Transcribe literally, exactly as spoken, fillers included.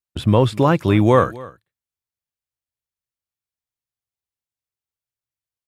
most likely work.